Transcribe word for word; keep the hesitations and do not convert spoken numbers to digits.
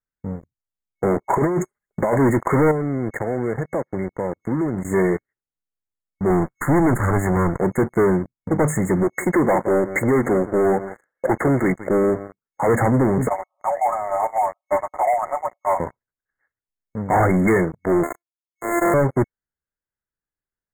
음. 어, 그런, 나도 이제 그런 경험을 했다 보니까, 물론 이제, 뭐, 부위는 다르지만, 어쨌든, 똑같이 이제 뭐, 피도 나고, 빈혈도 오고, 고통도 있고, 밤에 잠도 못 자고, 이런 거를 한번 내가 경험을 해보니까, 아, 이게 뭐,